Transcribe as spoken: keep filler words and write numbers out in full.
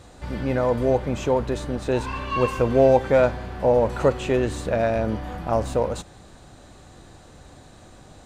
You know, walking short distances with the walker or crutches, um, I'll sort of